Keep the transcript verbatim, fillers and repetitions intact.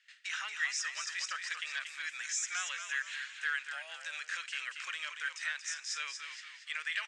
Be hungry, so once we start cooking that food and they smell it, they're they're involved in the cooking or putting up their tents, and so, you know, they don't